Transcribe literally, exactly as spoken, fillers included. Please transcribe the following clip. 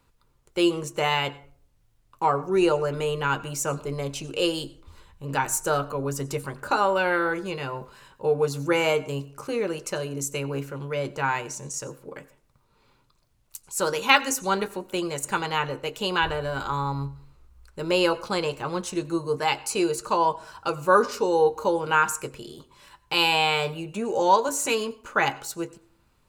things that are real and may not be something that you ate and got stuck or was a different color, you know, or was red. They clearly tell you to stay away from red dyes and so forth. So they have this wonderful thing that's coming out of, that came out of the, um, the Mayo Clinic. I want you to Google that too. It's called a virtual colonoscopy. And you do all the same preps with